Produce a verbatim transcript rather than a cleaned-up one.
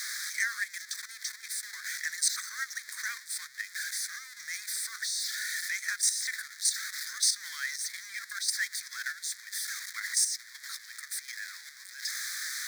airing in twenty twenty-four and is currently crowdfunding through May first. They have stickers, personalized in-universe thank you letters with wax seal, calligraphy, and all of it.